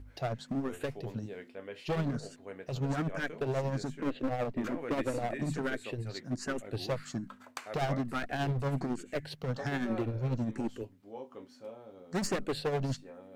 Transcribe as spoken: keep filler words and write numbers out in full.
types more effectively. Join us as we unpack the layers of personality that govern our interactions and self-perception, guided by Anne Vogel's expert hand in reading people. This episode is